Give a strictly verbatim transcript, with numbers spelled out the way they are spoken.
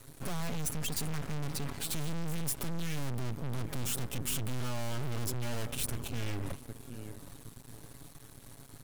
Да, jestem przeciwna jak najbardziej. Szczerze mówiąc, to nie bo, bo to już takie przybiera rozmiar jakiś taki